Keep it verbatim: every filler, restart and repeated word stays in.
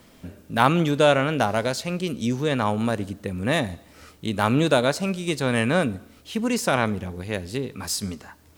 남유다라는 나라가 생긴 이후에 나온 말이기 때문에 이 남유다가 생기기 전에는 히브리 사람이라고 해야지 맞습니다.